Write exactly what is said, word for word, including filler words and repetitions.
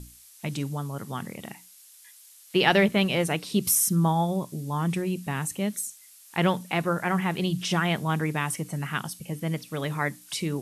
I do one load of laundry a day. The other thing is I keep small laundry baskets. I don't ever, I don't have any giant laundry baskets in the house because then it's really hard to